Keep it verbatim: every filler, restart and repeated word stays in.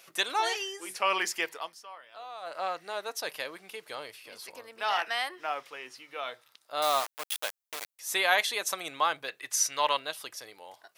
Didn't I? We totally skipped it. I'm sorry. Uh, uh, no, that's okay. We can keep going if you guys want. Is it going to be no, Batman? No, please. You go. Uh, what should I... See, I actually had something in mind, but it's not on Netflix anymore.